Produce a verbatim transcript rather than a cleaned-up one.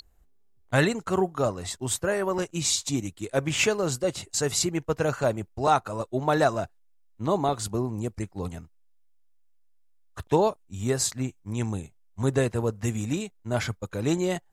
Алинка ругалась, устраивала истерики, обещала сдать со всеми потрохами, плакала, умоляла, но Макс был непреклонен. Кто, если не мы? Мы до этого довели наше поколение